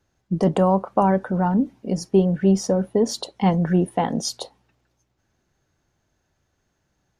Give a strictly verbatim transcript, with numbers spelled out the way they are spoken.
The Dog Park Run is being resurfaced and re-fenced.